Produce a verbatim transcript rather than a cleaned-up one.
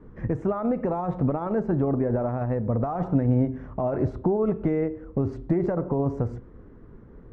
Islamic राष्ट्र बनाने से जोड़ दिया जा रहा है, बर्दाश्त नहीं। और स्कूल के उस टीचर को